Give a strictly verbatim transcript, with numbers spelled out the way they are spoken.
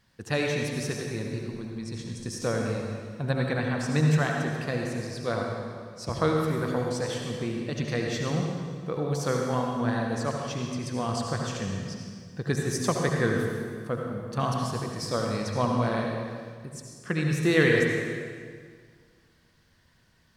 Cetaceans specifically, and people with musicians dystonia, and then we're going to have some interactive cases as well. So hopefully the whole session will be educational, but also one where there's opportunity to ask questions, because this topic of task-specific dystonia is one where it's pretty mysterious.